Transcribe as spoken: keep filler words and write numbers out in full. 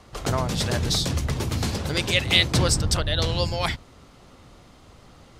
I don't understand this. Let me get into the tornado a little more.